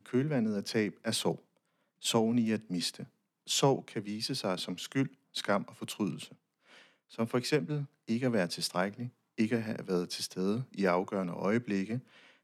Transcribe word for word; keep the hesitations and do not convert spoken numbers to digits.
Kølvandet af tab er sorg. Sorgen i at miste. Sorg kan vise sig som skyld, skam og fortrydelse. Som for eksempel ikke at være tilstrækkelig, ikke at have været til stede i afgørende øjeblikke,